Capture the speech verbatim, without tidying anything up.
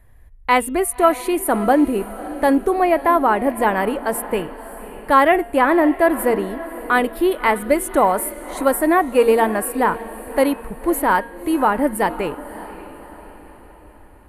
ॲस्बेस्टॉसशी संबंधित तंतुमयता वाढत जाणारी असते, कारण त्यानंतर जरी आणखी ॲस्बेस्टॉस श्वसनात गेलेला नसला तरी फुफ्फुसात ती वाढत जाते.